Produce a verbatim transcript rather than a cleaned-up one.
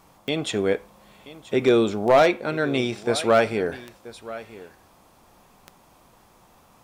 into it, it goes right underneath this right here.